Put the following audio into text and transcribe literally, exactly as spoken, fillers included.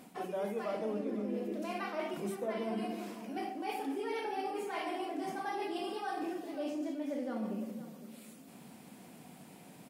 अंदाज में बातें होती हैं। मैं हर किसी को मैं मैं सब्जी वाले भैया को भी स्माइल करके, इसका मतलब ये नहीं कि मैं उनकी रिलेशनशिप में चले जाऊंगी।